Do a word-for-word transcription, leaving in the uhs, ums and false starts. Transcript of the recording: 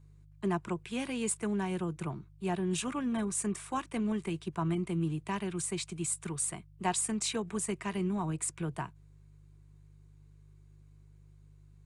În apropiere este un aerodrom, iar în jurul meu sunt foarte multe echipamente militare rusești distruse, dar sunt și obuze care nu au explodat.